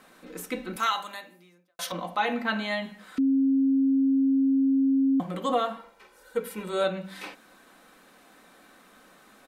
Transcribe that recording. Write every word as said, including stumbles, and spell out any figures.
Es gibt ein paar Abonnenten, die sind ja schon auf beiden Kanälen noch mit rüber hüpfen würden.